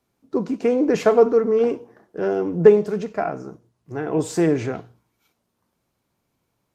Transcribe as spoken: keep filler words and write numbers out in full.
do que quem deixava dormir uh, dentro de casa, né? Ou seja,